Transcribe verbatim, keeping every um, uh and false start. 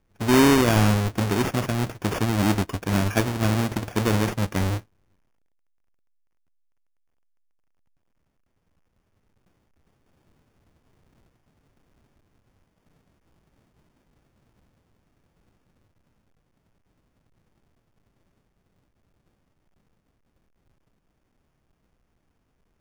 ليه يعني ما تبدأيش مثلا ان انت ترسمي بايدك وكده؟ انا حاسس ان انت بتحبي الرسم تاني.